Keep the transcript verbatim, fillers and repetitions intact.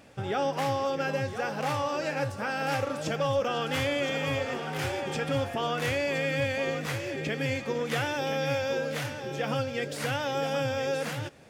یا آمد زهرای اطهر چه بارانی چه توفانی که میگوید جهان یک سر